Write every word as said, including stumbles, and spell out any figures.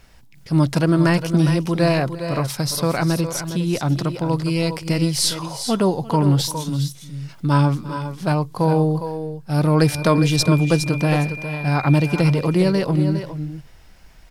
Kmotrem mé knihy bude profesor americký antropologie, který shodou okolností má velkou roli v tom, že jsme vůbec do té Ameriky tehdy odjeli. On